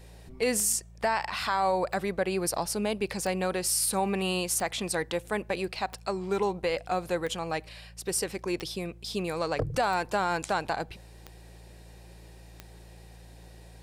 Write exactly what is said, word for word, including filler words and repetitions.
Is that how everybody was also made? Because I noticed so many sections are different, but you kept a little bit of the original, like specifically the hem- hemiola, like da da da da.